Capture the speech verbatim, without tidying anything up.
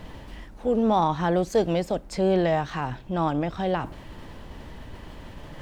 คุณหมอคะรู้สึกไม่สดชื่นเลยค่ะนอนไม่ค่อยหลับ